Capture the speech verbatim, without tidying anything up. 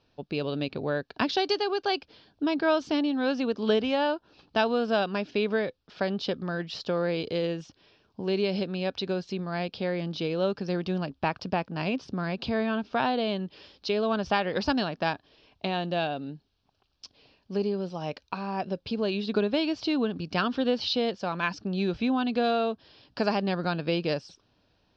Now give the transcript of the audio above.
we'll be able to make it work. Actually, I did that with like my girls, Sandy and Rosie, with Lydia. That was uh, my favorite friendship merge story is Lydia hit me up to go see Mariah Carey and J-Lo because they were doing like back-to-back nights. Mariah Carey on a Friday and J-Lo on a Saturday or something like that. And um, Lydia was like, ah, the people I usually go to Vegas to wouldn't be down for this shit. So I'm asking you if you want to go because I had never gone to Vegas.